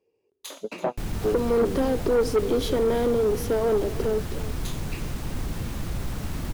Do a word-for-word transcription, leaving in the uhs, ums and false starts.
Kumi na tatu zidisha nane ni sawa na tatu.